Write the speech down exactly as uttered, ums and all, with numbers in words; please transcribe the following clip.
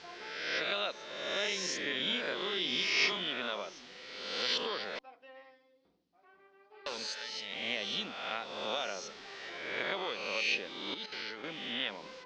И вы не виноват. Что же? Не один, а два раза. Каково это вообще? Быть живым немом.